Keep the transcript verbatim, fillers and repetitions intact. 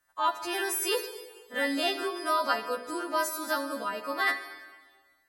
अप्ठ्यारो सिट र लेगरुम नभएको टुर बस सुझाउनु भएकोमा